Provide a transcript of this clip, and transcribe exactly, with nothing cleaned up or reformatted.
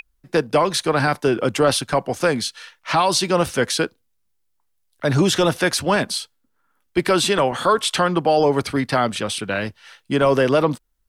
that Doug's going to have to address a couple things. How's he going to fix it? And who's going to fix Wentz? Because, you know, Hurts turned the ball over three times yesterday. You know, they let him